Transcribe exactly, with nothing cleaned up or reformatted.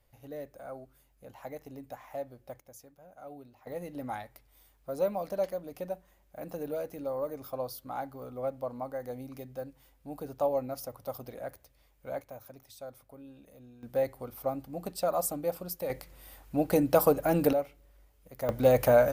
المؤهلات او الحاجات اللي انت حابب تكتسبها او الحاجات اللي معاك. فزي ما قلت لك قبل كده، انت دلوقتي لو راجل خلاص معاك لغات برمجة جميل جدا، ممكن تطور نفسك وتاخد رياكت. رياكت هتخليك تشتغل في كل الباك والفرونت، ممكن تشتغل اصلا بيها فول ستاك. ممكن تاخد انجلر كبلا